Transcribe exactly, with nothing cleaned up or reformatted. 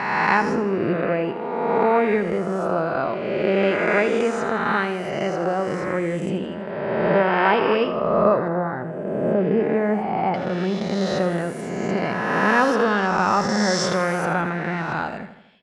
absolutely for your visible radius behind it as well as for your knee. Lightweight but warm. So get your hat. The link in the show notes. I was going to offer her stories about my grandfather.